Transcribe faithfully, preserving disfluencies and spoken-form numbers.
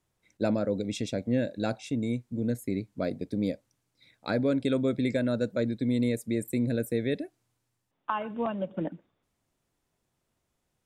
ළමා රෝග විශේෂඥ ලක්ෂිනී ගුණසිරි වෛද්‍යතුමිය. ආයුබෝවන් කියලා ඔබ පිළිගන්නවා අදත් වෛද්‍යතුමියනි එස් බී එස් සිංහල සේවයට. ආයුබෝවන් මෙතුණ.